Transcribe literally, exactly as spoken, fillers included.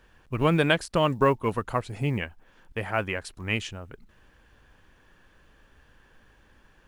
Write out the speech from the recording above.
But when the next dawn broke over Cartagena, they had the explanation of it.